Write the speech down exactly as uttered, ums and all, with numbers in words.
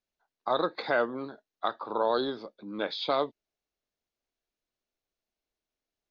Ar y cefn ac roedd nesaf.